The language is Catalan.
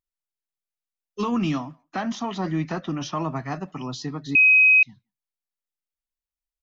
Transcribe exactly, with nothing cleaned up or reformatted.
La Unió tan sols ha lluitat una sola vegada per la seva existència.